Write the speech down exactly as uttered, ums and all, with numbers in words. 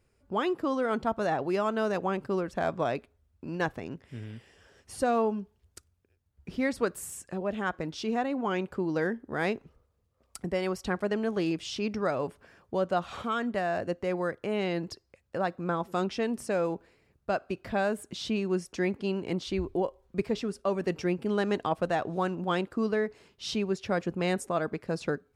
Wine cooler on top of that. We all know that wine coolers have like nothing. Mm-hmm. So here's what's what happened. She had a wine cooler, right? And then it was time for them to leave. She drove. Well, the Honda that they were in like malfunctioned. So, but because she was drinking and she, well, because she was over the drinking limit off of that one wine cooler, she was charged with manslaughter because her